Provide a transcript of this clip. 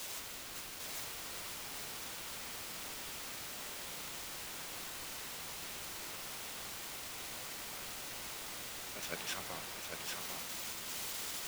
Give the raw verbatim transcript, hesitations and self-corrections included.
Ça a été sympa, ça a été sympa.